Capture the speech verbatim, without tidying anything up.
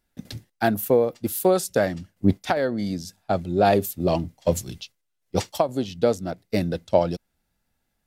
And for the first time, retirees have lifelong coverage. Your coverage does not end at all.